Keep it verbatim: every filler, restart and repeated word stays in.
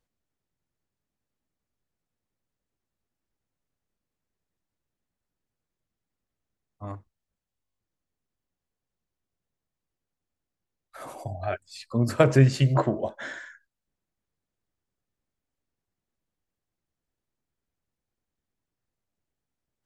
嗯，哇，工作真辛苦啊。